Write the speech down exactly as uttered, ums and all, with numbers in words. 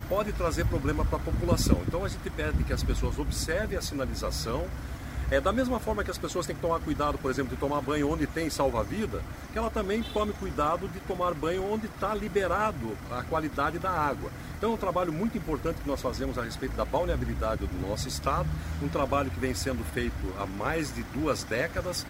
pode trazer problema para a população. Então a gente pede que as pessoas observem a sinalização. É, da mesma forma que as pessoas têm que tomar cuidado, por exemplo, de tomar banho onde tem salva-vida, que ela também tome cuidado de tomar banho onde está liberado a qualidade da água. Então é um trabalho muito importante que nós fazemos a respeito da balneabilidade do nosso estado, um trabalho que vem sendo feito há mais de duas décadas